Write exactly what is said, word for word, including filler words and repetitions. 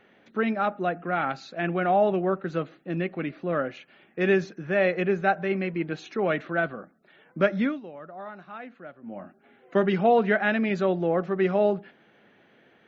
spring up like grass, and when all the workers of iniquity flourish, it is they, it is that they may be destroyed forever. But you, Lord, are on high forevermore. For behold your enemies, O Lord, for behold